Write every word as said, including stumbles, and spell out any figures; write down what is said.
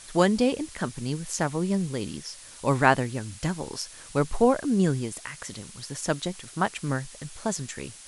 One day in company with several young ladies, or rather young devils, where poor Amelia's accident was the subject of much mirth and pleasantry.